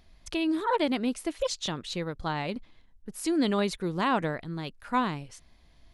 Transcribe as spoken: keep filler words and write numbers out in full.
"It's getting hot and it makes the fish jump," she replied. But soon the noise grew louder and like cries.